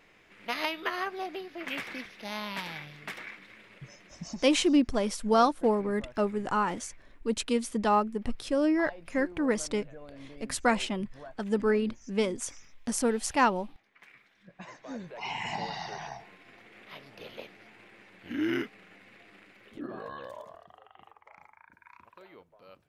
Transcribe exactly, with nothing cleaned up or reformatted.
No, Mom, let me finish this game. They should be placed well forward over the eyes, which gives the dog the peculiar characteristic expression of the breed, viz., a sort of scowl. I'm Dylan.